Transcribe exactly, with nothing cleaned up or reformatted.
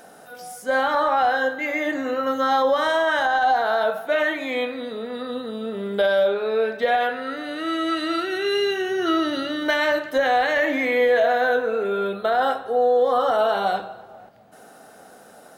عن الغوى فإن الجنة هي المأوى.